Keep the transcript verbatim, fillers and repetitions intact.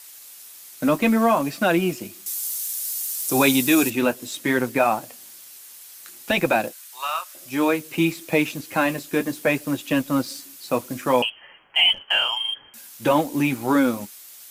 And don't get me wrong, it's not easy. The way you do it is you let the Spirit of God. Think about it. Love, joy, peace, patience, kindness, goodness, faithfulness, gentleness, self-control. Don't leave room